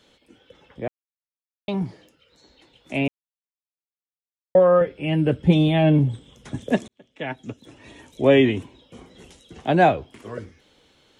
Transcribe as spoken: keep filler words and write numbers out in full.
And more in the pen. Kind of waiting. I know. Three.